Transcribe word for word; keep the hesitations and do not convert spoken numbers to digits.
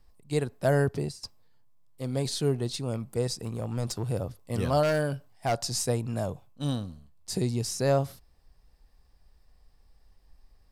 get a therapist, and make sure that you invest in your mental health and yeah. learn how to say no mm. to yourself.